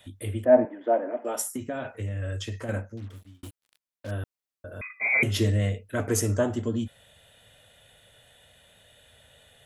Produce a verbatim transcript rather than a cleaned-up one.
evitare di usare la plastica e cercare appunto di eh, eleggere rappresentanti politici